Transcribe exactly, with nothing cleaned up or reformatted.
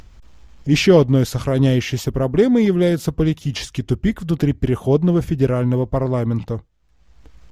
Еще одной сохраняющейся проблемой является политический тупик внутри переходного федерального парламента.